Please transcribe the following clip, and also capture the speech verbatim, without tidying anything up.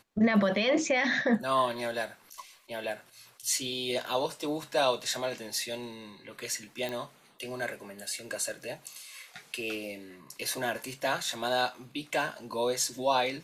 Una potencia. No, ni hablar, ni hablar. Si a vos te gusta o te llama la atención lo que es el piano, tengo una recomendación que hacerte, que es una artista llamada Vika Goes Wild,